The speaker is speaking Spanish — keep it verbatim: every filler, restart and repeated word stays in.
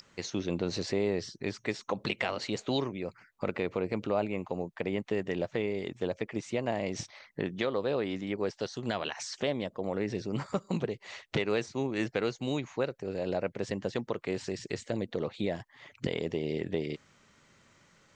Jesús, entonces es, es que es complicado, sí es turbio, porque por ejemplo alguien como creyente de la fe, de la fe cristiana es, eh, yo lo veo y digo, esto es una blasfemia, como lo dice su nombre, pero es, un- es- pero es muy fuerte, o sea, la representación porque es, es esta mitología de, de,